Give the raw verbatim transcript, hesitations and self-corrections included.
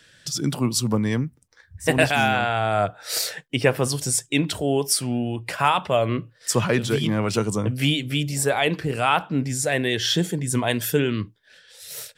das Intro übernehmen. So nicht mehr. Ich habe versucht, das Intro zu kapern. Zu hijacken, wie, ja, wollte ich auch sagen. Wie, wie diese einen Piraten, dieses eine Schiff in diesem einen Film.